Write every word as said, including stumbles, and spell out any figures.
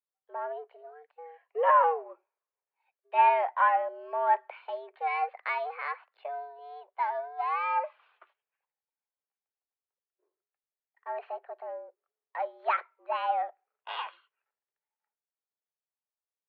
Mommy, do you want to? No! There are more pages. I have to read the rest. I wish I put a, a yap there.